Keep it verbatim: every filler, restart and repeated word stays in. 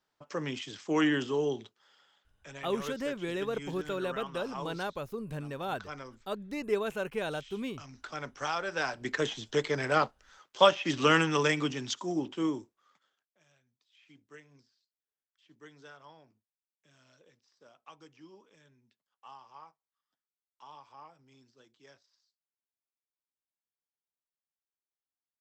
from me. She's four years old. And I noticed औषधे that she's been वेळेवर using it around the पोहोचवल्याबद्दल house. मनापासून I'm धन्यवाद. kind of अगदी देवासारखे आलात तुम्ही. I'm kind of proud of that because she's picking it up. Plus, she's learning the language in school too, and she brings she brings that home. Uh, it's uh, agaju and aha. Aha means like yes.